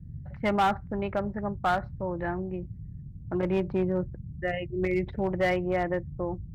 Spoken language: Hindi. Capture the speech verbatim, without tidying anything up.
अच्छे मार्क्स तो नहीं, कम से कम पास तो हो जाऊंगी। अगर ये चीज हो जाएगी, मेरी छूट जाएगी आदत तो।